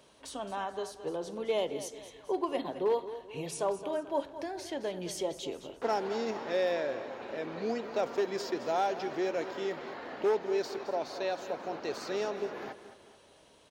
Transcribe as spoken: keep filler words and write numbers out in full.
pelas mulheres. O governador ressaltou a importância da iniciativa. Para mim é, é muita felicidade ver aqui todo esse processo acontecendo.